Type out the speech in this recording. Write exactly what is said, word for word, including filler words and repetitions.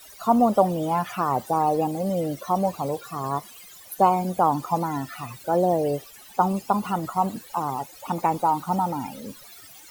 ข้อมูลตรงนี้ค่ะจะยังไม่มีข้อมูลของลูกค้าแจ้งจองเข้ามาค่ะก็เลยต้องต้องทำข้อเอ่อทำการจองเข้ามาใหม่